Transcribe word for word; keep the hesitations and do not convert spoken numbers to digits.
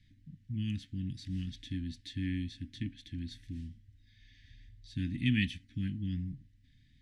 minus one lots of minus two is two, so two plus two is four. So the image of point one